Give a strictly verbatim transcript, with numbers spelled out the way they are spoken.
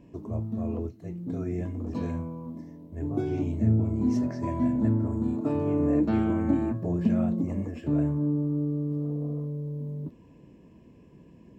To klapalo, teď to jen vře. Nevaří, nevoní, sex je ne, neproní, ani nevyvoní, pořád jen řve.